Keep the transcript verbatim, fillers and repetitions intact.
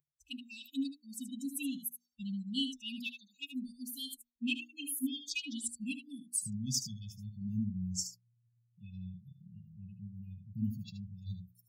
can often the course of the disease, but in the meantime, Doctor Hackenberger says making these small changes could hurt. So we still have recommended this uh, beneficial health.